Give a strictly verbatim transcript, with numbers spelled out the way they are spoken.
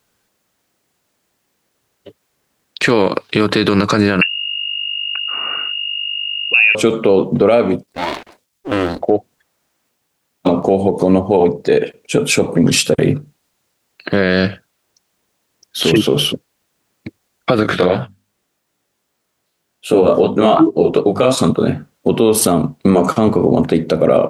今日予定どんな感じなの？ちょっとドライブ行って、うん、こう港北の方行ってちょっとショッピングしたり。へえ。そうそうそう。家族とは？そう、お、まあ、お、お母さんとね、お父さん、今韓国また行ったから、